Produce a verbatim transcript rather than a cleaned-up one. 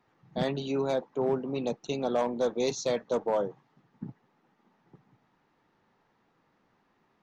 "And you have told me nothing along the way," said the boy.